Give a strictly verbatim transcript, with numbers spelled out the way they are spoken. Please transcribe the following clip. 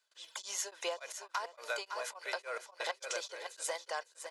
Diese werden zu Anbindung von öffentlich-rechtlichen Sendern